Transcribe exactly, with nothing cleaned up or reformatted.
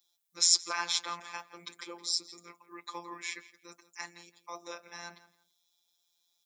The splashdown happened closer to the recovery ship than any other man.